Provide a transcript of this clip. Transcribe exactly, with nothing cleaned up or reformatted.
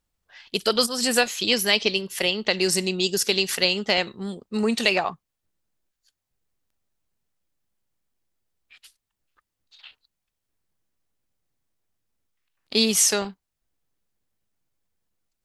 E todos os desafios, né, que ele enfrenta ali, os inimigos que ele enfrenta, é mu- muito legal. Isso.